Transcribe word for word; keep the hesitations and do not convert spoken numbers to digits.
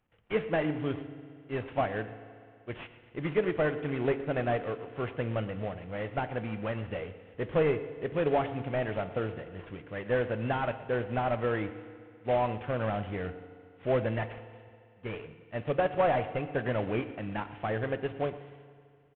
if Matt Eberflus is fired, which if he's going to be fired, it's going to be late Sunday night or first thing Monday morning, right? It's not going to be Wednesday. They play they play the Washington Commanders on Thursday this week, right? There's a not a there's not a very long turnaround here for the next game, and so that's why I think they're going to wait and not fire him at this point.